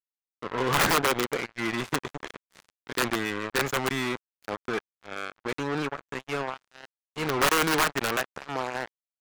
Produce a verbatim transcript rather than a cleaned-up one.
Oh, dah bebek angry. Then they, then somebody shouted, uh, wedding only once a year, what? You know, wedding only once in a lifetime, what?